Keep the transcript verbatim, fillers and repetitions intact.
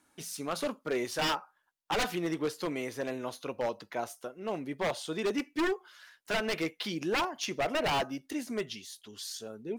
sorpresa alla fine di questo mese nel nostro podcast. Non vi posso dire di più, tranne che Killa ci parlerà di Trismegistus, The